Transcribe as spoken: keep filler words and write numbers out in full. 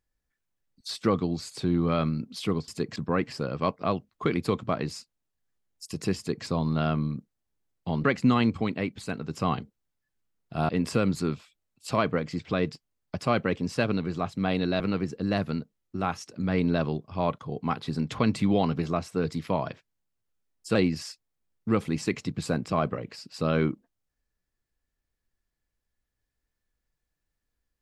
struggles to um, struggles to stick to break serve. I'll, I'll quickly talk about his statistics on um, on breaks nine point eight percent of the time. Uh, in terms of tie breaks, he's played a tie break in seven of his last main eleven of his eleven last main level hardcourt matches and twenty-one of his last thirty-five. So he's roughly sixty percent tie breaks. So